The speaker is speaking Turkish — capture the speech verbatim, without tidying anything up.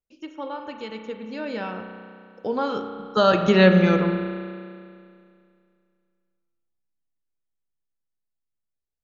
falan da gerekebiliyor ya. Ona da giremiyorum.